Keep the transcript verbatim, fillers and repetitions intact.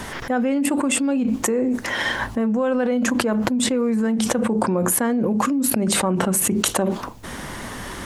Ya benim çok hoşuma gitti. E, bu aralar en çok yaptığım şey o yüzden kitap okumak. Sen okur musun hiç fantastik kitap?